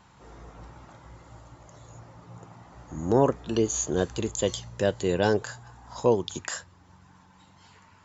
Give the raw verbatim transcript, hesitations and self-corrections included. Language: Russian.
mortiis на тридцать пятый ранг холдик